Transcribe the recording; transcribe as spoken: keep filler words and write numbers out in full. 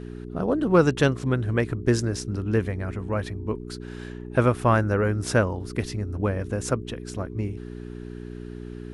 I wonder whether gentlemen who make a business and a living out of writing books ever find their own selves getting in the way of their subjects like me.